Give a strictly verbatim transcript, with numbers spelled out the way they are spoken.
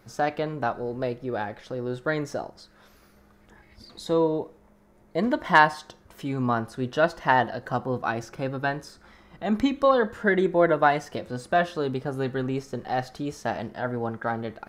Second, that will make you actually lose brain cells. So in the past few months, we just had a couple of ice cave events, and people are pretty bored of ice caves, especially because they've released an S T set and everyone grinded